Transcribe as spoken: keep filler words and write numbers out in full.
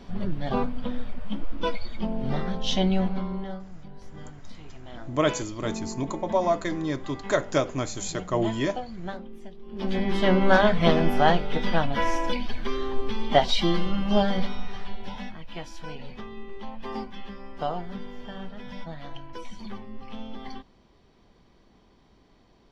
Братец, братец, ну-ка побалакай мне тут, как ты относишься к АУЕ?